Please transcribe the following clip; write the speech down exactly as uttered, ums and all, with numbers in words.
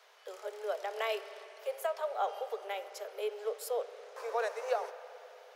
từ hơn nửa năm nay, khiến giao thông ở khu vực này trở nên lộn xộn. Khi có đèn tín hiệu,